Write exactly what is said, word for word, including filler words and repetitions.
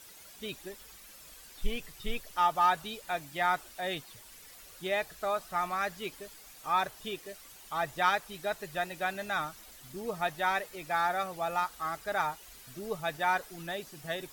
सिख, ठीक ठीक आबादी अज्ञात अछि, किएक तऽ सामाजिक, आर्थिक आ जातिगत जनगणना दू हजार एगारह वला आँकड़ा दू हजार उन्नैस धरि